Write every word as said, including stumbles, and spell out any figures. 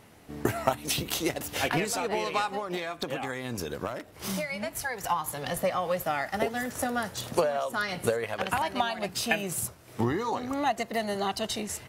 Right? You can't. I can't you see a bowl of popcorn, you have to put yeah. your hands in it, right? Gary, that story was awesome, as they always are, and I learned so much. So well, much science. There you have it. I like mine morning. with cheese. And really? Mm-hmm, I dip it in the nacho cheese.